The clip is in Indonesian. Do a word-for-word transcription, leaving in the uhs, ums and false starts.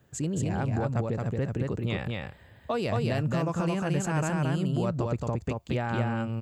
sini ya, ya buat update-update berikutnya. berikutnya. Oh ya, oh ya dan, dan kalau kalian ada saran nih buat topik-topik yang